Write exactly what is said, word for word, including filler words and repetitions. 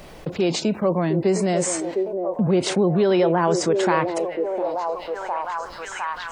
a PhD program in business, which will really allow us to attract